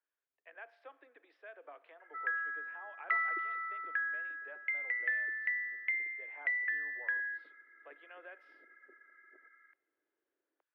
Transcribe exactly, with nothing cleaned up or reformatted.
And that's something to be said about Cannibal Corpse, because how I don't I can't think of many death metal bands that have earworms. Like, you know, that's